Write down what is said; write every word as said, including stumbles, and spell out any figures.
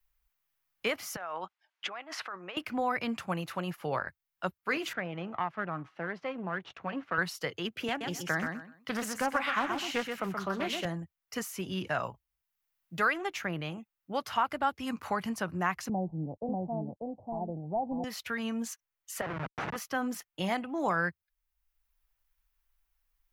If so, join us for Make More in twenty twenty-four, a free training offered on Thursday, March twenty-first at eight p.m. Eastern, Eastern to discover how to shift from clinician to C E O. During the training, we'll talk about the importance of maximizing your income, adding revenue streams, setting up systems, and more